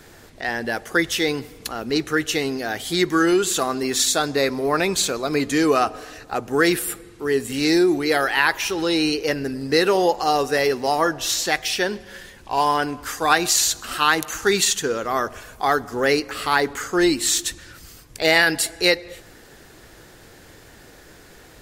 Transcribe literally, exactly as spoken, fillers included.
and uh, preaching, uh, me preaching uh, Hebrews on these Sunday mornings. So let me do a, a brief review. We are actually in the middle of a large section on Christ's high priesthood, our, our great high priest. And it